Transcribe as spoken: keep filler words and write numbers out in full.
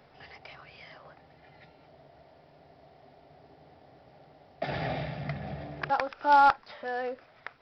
I'm gonna kill you. That was part two.